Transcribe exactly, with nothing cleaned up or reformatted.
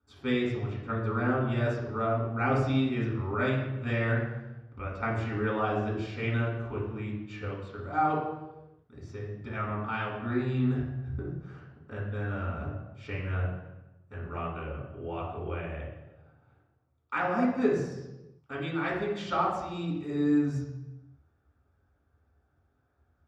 face, and when she turns around, yes, R- Rousey is right there. By the time she realizes it, Shayna quickly chokes her out. They say down on aisle green, and then uh, Shayna and Ronda walk away. I like this. I mean, I think Shotzi is